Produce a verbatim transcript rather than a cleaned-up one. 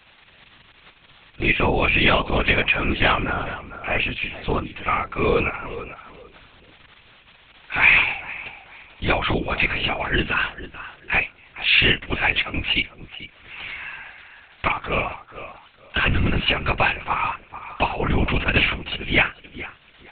你说我是要做这个丞相呢，还是去做你的大哥呢？唉，要说我这个小儿子，哎，是不太成器。大哥，看能不能想个办法保留住他的属鸡呀？